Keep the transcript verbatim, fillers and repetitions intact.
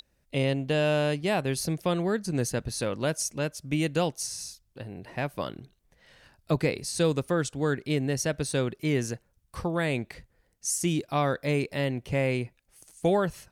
And uh, yeah, there's some fun words in this episode. Let's let's be adults and have fun. Okay, so the first word in this episode is crank, C R A N K, fourth